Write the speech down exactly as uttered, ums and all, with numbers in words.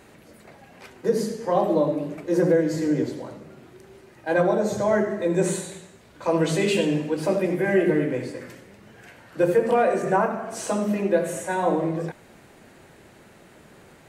This problem is a very serious one. And I want to start in this conversation with something very, very basic. The fitrah is not something that sounds